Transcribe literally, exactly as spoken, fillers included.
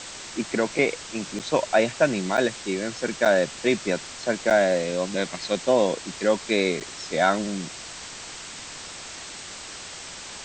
y creo que incluso hay hasta animales que viven cerca de Pripyat, cerca de donde pasó todo, y creo que se han